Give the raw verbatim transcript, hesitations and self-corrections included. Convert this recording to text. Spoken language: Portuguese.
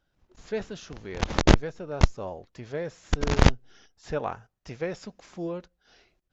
Se tivesse a chover, tivesse a dar sol, tivesse, sei lá, tivesse o que for,